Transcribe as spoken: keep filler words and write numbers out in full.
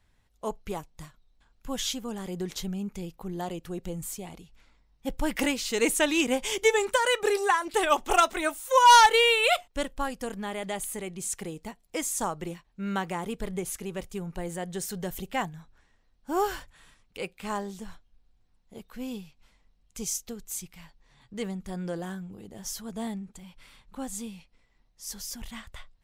o piatta, può scivolare dolcemente e collare i tuoi pensieri, e poi crescere, salire, diventare brillante o proprio fuori, per poi tornare ad essere discreta e sobria, magari per descriverti un paesaggio sudafricano. Oh, che caldo! E qui ti stuzzica, diventando languida, suadente, quasi sussurrata.